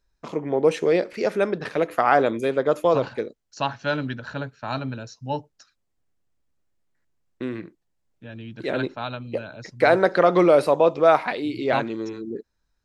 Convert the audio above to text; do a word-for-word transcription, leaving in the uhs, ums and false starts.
اخرج من الموضوع شويه، في افلام بتدخلك في عالم زي ذا جاد فاذر صح كده. صح، فعلا بيدخلك في عالم العصابات. امم يعني بيدخلك يعني في عالم ك- عصابات. كانك رجل عصابات بقى حقيقي يعني بالظبط. من